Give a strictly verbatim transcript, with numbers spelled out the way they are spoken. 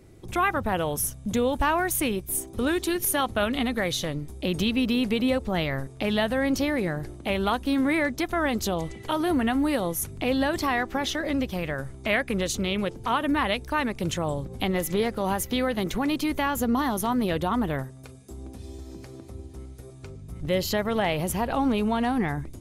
driver pedals, dual power seats, Bluetooth cell phone integration, a D V D video player, a leather interior, a locking rear differential, aluminum wheels, a low tire pressure indicator, air conditioning with automatic climate control, and this vehicle has fewer than twenty-two thousand miles on the odometer. This Chevrolet has had only one owner,